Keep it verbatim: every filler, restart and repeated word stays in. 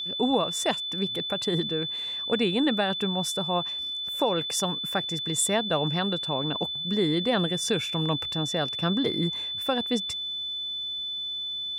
oavsett vilket parti du... Och det innebär att du måste ha folk som faktiskt blir sedda och omhändertagna och blir den resurs som de potentiellt kan bli. För att vi